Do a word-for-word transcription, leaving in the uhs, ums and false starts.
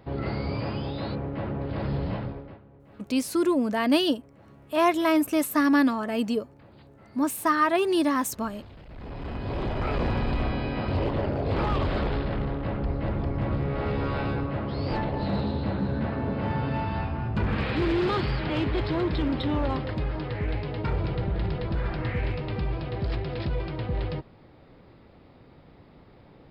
छुट्टी सुरु हुँदा नै एयरलाइन्सले सामान हराइदियो। म साह्रै निराश भएँ।